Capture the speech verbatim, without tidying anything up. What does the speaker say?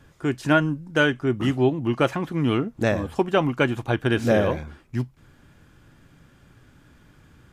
그 지난달 그 미국 물가 상승률 네. 어, 소비자 물가지수 발표됐어요. 네. 육